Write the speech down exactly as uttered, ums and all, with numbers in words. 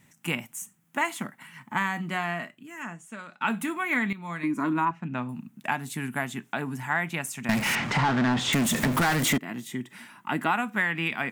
gets better. And uh, yeah, so I do my early mornings. I'm laughing though. Attitude of gratitude. It was hard yesterday to have an attitude, a gratitude attitude. I got up early. I